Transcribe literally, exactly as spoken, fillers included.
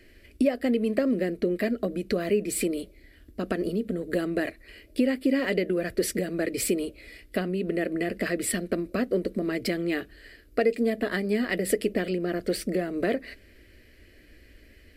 Ia akan diminta menggantungkan obituari di sini. Papan ini penuh gambar. Kira-kira ada dua ratus gambar di sini. Kami benar-benar kehabisan tempat untuk memajangnya. Pada kenyataannya ada sekitar lima ratus gambar